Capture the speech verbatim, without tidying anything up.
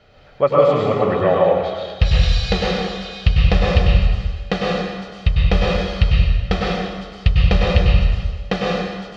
Let's listen to what the result is.